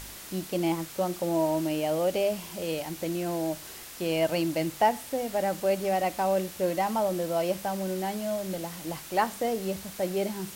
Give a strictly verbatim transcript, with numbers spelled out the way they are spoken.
y quienes actúan como mediadores eh, han tenido que reinventarse para poder llevar a cabo el programa, donde todavía estamos en un año donde las, las clases y estos talleres han